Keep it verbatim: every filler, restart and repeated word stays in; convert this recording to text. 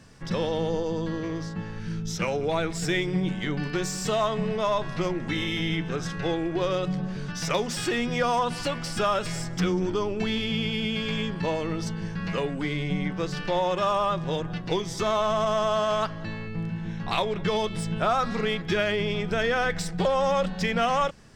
So I'll sing you this song of the weaver's full worth. So sing your success to the weavers, the weavers forever, huzzah! Our goods every day they export in our